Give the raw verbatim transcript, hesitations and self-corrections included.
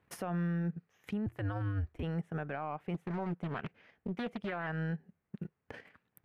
som, finns det någonting som är bra? Finns det någonting man... Det tycker jag är en...